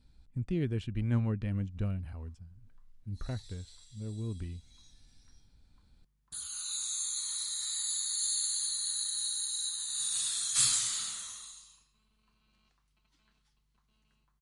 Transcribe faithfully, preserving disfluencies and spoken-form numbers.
In theory, there should be no more damage done in Howard's End. In practice, there will be.